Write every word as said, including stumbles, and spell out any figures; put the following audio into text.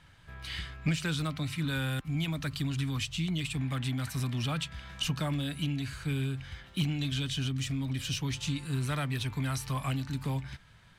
Myślę, że na tą chwilę nie ma takiej możliwości. Nie chciałbym bardziej miasta zadłużać. Szukamy innych, innych rzeczy, żebyśmy mogli w przyszłości zarabiać jako miasto, a nie tylko